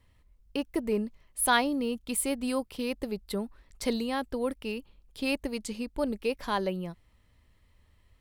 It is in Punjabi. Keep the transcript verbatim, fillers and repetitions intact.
ਇਕ ਦਿਨ ਸਾਈਂ ਨੇ ਕਿਸੇ ਦਿਓ ਖੇਤ ਵਿਚੋਂ ਛੱਲੀਆਂ ਤੋੜ ਕੇ ਖੇਤ ਵਿਚ ਹੀ ਭੁੰਨ ਕੇ ਖਾ ਲਈਆਂ.